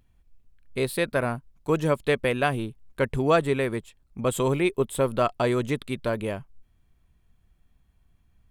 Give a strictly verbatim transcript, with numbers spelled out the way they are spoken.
ਇਸੇ ਤਰ੍ਹਾਂ ਕੁਝ ਹਫ਼ਤੇ ਪਹਿਲਾਂ ਹੀ ਕਠੂਆ ਜ਼ਿਲ੍ਹੇ ਵਿੱਚ ਬਸੋਹਲੀ ਉਤਸਵ ਦਾ ਆਯੋਜਿਤ ਕੀਤਾ ਗਿਆ।